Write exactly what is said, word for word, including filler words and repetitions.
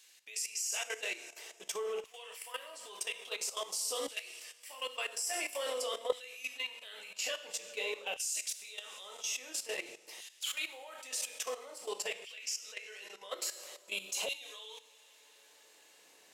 Busy Saturday. The tournament quarterfinals will take place on Sunday, followed by the semi-finals on Monday evening and the championship game at six p.m. on Tuesday. Three more district tournaments will take place later in the month. The ten-year-old